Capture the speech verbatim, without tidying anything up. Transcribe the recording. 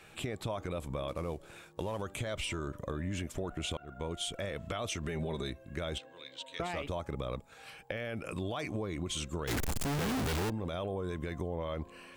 can't talk enough about. I know a lot of our caps are, are using Fortress on their boats. Hey, Bouncer being one of the guys who really just can't right. stop talking about them. And lightweight, which is great. The aluminum alloy they've got going on.